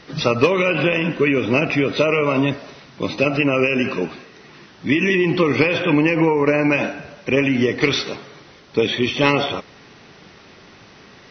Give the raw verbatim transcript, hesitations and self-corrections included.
sa događajem koji je označio carovanje Konstantina Velikog. Vidljivim to žestom u njegovo vreme religije krsta, to je hrišćanstva.